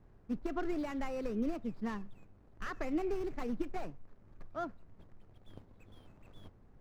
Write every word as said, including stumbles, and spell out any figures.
മിക്കപ്പുറത്ത് ഇല്ലാണ്ടായാലും എങ്ങനെയാ കൃഷ്ണ? ആ പെണ്ണെന്തെങ്കിലും കഴിക്കട്ടെ. ഓ